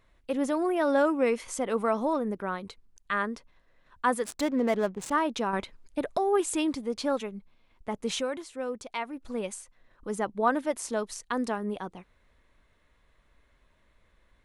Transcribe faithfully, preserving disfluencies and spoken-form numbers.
It was only a low roof set over a hole in the ground, and, as it stood in the middle of the side yard, it always seemed to the children that the shortest road to every place was up one of its slopes and down the other.